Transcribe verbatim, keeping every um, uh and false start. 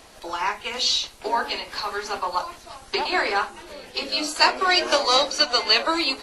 blackish organ, it covers up a lot big area. If you separate the lobes of the liver, you